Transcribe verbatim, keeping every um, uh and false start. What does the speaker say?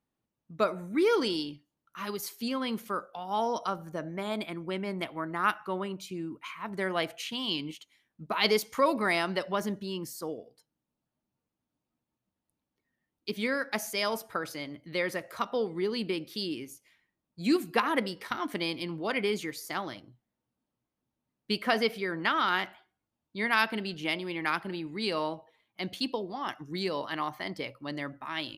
But really, I was feeling for all of the men and women that were not going to have their life changed by this program that wasn't being sold. If you're a salesperson, there's a couple really big keys. You've got to be confident in what it is you're selling. Because if you're not, you're not going to be genuine. You're not going to be real. And people want real and authentic when they're buying.